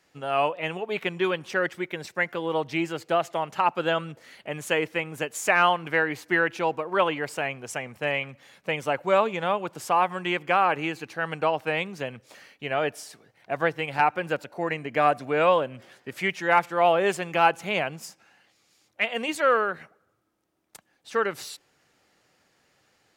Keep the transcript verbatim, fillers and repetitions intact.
No, and what we can do in church, we can sprinkle a little Jesus dust on top of them and say things that sound very spiritual, but really you're saying the same thing. Things like, well, you know, with the sovereignty of God, He has determined all things, and, you know, it's everything happens that's according to God's will, and the future, after all, is in God's hands. And, and these are sort of